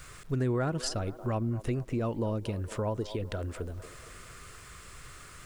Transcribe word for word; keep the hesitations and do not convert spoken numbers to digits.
When they were out of sight, Robin thanked the outlaw again for all that he had done for them.